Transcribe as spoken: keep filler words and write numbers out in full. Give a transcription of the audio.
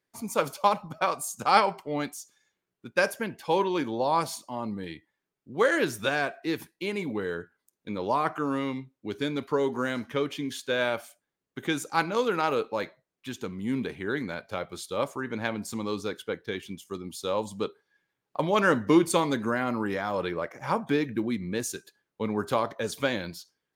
since I've thought about style points that that's been totally lost on me. Where is that, if anywhere, in the locker room, within the program, coaching staff? Because I know they're not a, like just immune to hearing that type of stuff or even having some of those expectations for themselves. But I'm wondering, boots on the ground reality, like how big do we miss it when we're talking as fans,